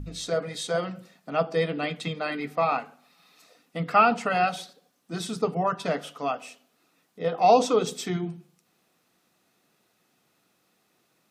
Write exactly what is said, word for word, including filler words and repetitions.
nineteen seventy-seven and updated nineteen ninety-five. In contrast, this is the Vortex clutch. It also has two